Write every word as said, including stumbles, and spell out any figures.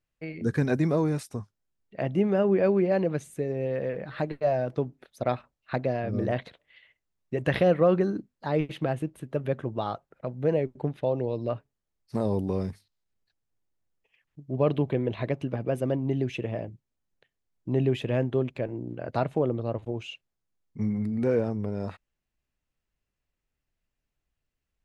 ده كان قديم قوي يا اسطى. قديم قوي قوي يعني، بس آه، حاجة توب بصراحة، حاجة من اه. الآخر. تخيل راجل عايش مع ست ستات بياكلوا بعض، ربنا يكون في عونه والله. اه والله. وبرضه كان من الحاجات اللي بحبها زمان نيلي وشريهان. نيلي وشريهان دول كان تعرفوا ولا ما تعرفوش؟ م، لا يا عم انا.